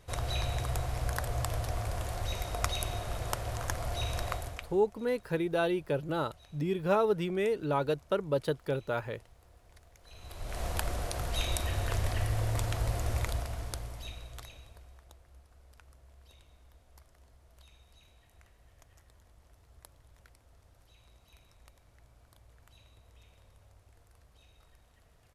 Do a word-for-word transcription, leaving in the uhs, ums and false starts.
थोक में खरीदारी करना दीर्घावधि में लागत पर बचत करता है।